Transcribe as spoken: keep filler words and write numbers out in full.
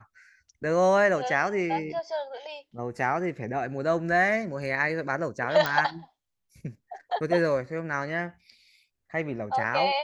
Được rồi, lẩu Chưa, cháo thì đang chưa chưa được giữ ly. lẩu cháo thì phải đợi mùa đông đấy, mùa hè ai sẽ bán lẩu cháo cho mà ăn. Thôi thế rồi, thôi hôm nào nhá. Thay vì lẩu Ok, cháo